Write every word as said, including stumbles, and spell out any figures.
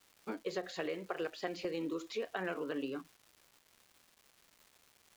és excel·lent per l'absència d'indústria en la rodalia.